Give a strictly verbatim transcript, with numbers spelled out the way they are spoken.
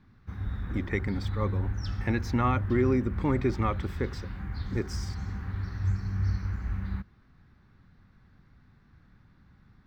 You take in the struggle, and it's not really, the point is not to fix it. It's